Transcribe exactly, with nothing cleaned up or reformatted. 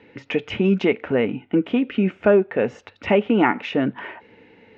strategically and keep you focused, taking action